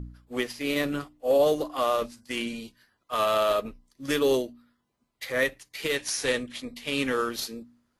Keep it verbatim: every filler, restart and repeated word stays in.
within all of the um, little pit, pits and containers and